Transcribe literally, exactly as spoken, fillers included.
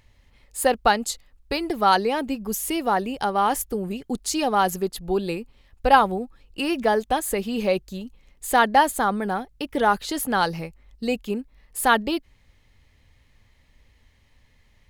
ਸਰਪੰਚ ਪਿੰਡ ਵਾਲਿਆਂ ਦੀ ਗੁੱਸੇ ਵਾਲੀ ਆਵਾਜ਼ ਤੋਂ ਵੀ ਉੱਚੀ ਆਵਾਜ਼ ਵਿੱਚ ਬੋਲੇ, ਭਰਾਵੋਂ ਇਹ ਗੱਲ ਤਾਂ ਸਹੀ ਹੈ ਕਿ ਸਾਡਾ ਸਾਹਮਣਾ ਇੱਕ ਰਾਖਸ਼ਸ ਨਾਲ ਹੈ, ਲੇਕਿਨ ਸਾਡੇ